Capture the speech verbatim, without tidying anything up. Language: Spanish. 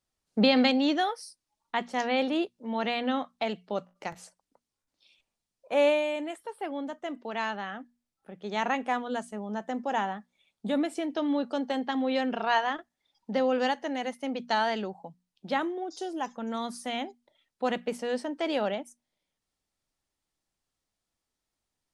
Bienvenidos a Chabeli Moreno, el podcast. En esta segunda temporada, porque ya arrancamos la segunda temporada, yo me siento muy contenta, muy honrada de volver a tener esta invitada de lujo. Ya muchos la conocen por episodios anteriores,